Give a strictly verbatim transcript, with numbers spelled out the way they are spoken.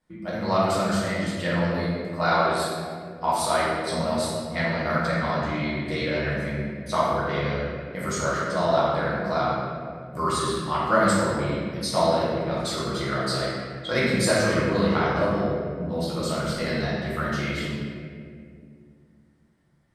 I think a lot of us understand just generally the cloud is offsite, someone else handling our technology, data, and everything, software data, infrastructure. It's all out there in the cloud versus on-premise where we install it and we've got the servers here on site. So I think conceptually at a really high level, most of us understand that differentiation